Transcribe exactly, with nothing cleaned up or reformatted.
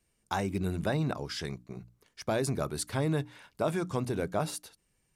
eigenen Wein ausschenken. Speisen gab es keine, dafür konnte der Gast